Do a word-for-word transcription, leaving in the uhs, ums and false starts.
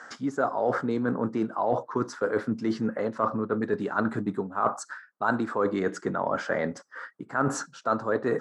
Teaser aufnehmen und den auch kurz veröffentlichen, einfach nur damit ihr die Ankündigung habt, wann die Folge jetzt genau erscheint. Ich kann es Stand heute